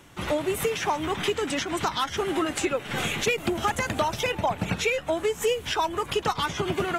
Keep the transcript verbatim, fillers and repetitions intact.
OBC সংরক্ষিত যে সমস্ত আসনগুলো ছিল সেই দু হাজার দশের পর সেই ওবিসি সংরক্ষিত আসনগুলোর